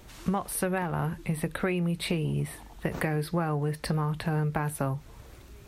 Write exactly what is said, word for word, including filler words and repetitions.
Mozzarella is a creamy cheese that goes well with tomato and basil.